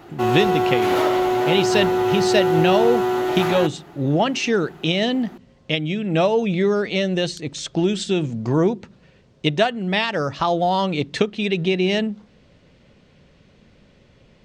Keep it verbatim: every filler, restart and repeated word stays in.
Vindicator. And he said, he said, no, he goes, once you're in and you know you're in this exclusive group, it doesn't matter how long it took you to get in.